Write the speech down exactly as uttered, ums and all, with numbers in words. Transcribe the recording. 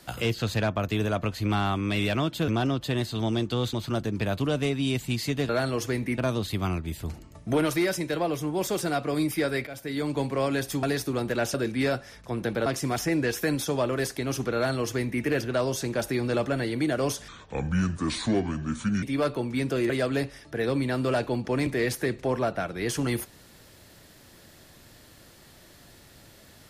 Esto será a partir de la próxima medianoche. En noche, en estos momentos, tenemos una temperatura de diecisiete los veinte grados. Iván Albizu. Buenos días. Intervalos nubosos en la provincia de Castellón con probables chubascos durante la tarde del día, con temperaturas máximas en descenso, valores que no superarán los veintitrés grados en Castellón de la Plana y en Vinarós. Ambiente suave en definitiva, con viento variable predominando la componente este por la tarde. Es una información